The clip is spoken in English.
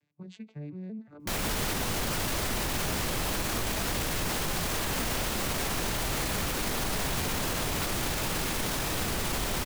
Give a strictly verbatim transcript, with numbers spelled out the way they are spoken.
When she came in, her